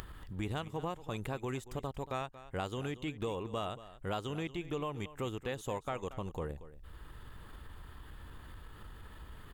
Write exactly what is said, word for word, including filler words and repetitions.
বিধানসভাত সংখ্যাগৰিষ্ঠতা থকা ৰাজনৈতিক দল বা ৰাজনৈতিক দলৰ মিত্ৰজোঁটে চৰকাৰ গঠন কৰে।